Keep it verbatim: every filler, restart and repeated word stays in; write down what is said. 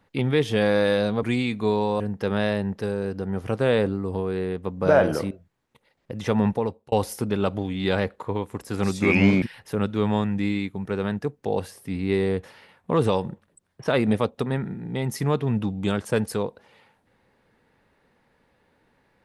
Invece Rigo recentemente da mio fratello e vabbè, sì, Bello. è diciamo un po' l'opposto della Puglia, ecco, forse sono due, mo- Sì, sono due mondi completamente opposti e non lo so, sai, mi hai fatto, mi, mi ha insinuato un dubbio, nel senso